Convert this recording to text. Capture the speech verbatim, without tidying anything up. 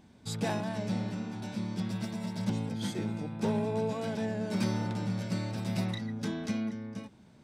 Sky, just a simple boy.